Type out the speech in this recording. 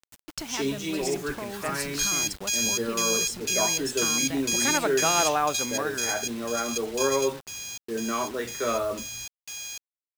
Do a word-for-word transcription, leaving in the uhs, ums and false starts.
to have changing them over time, and, and there are, the doctors are reading research. What kind of a God allows a murder happening around the world? They're not like um,